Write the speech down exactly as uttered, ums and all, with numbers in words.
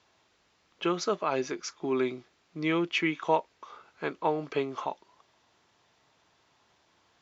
Joseph Isaac Schooling Neo Chwee Kok and Ong Peng Hock